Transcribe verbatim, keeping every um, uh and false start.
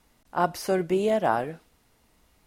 absorberar